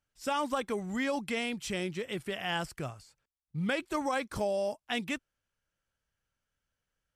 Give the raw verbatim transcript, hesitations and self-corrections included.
Sounds like a real game changer if you ask us. Make the right call and get